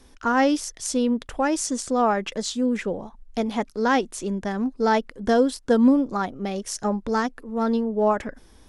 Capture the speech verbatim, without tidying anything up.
Eyes seemed twice as large as usual, and had lights in them like those the moonlight makes on black running water.